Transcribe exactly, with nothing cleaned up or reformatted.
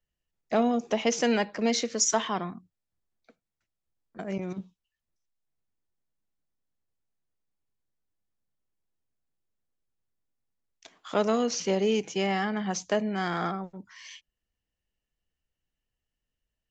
اه، تحس انك ماشي في الصحراء. ايوه. خلاص يا ريت، يا انا هستنى.